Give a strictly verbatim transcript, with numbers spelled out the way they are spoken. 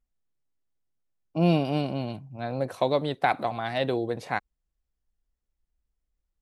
อืมอืมอืมงั้นมันเขาก็มีตัดออกมาให้ดูเป็นฉาก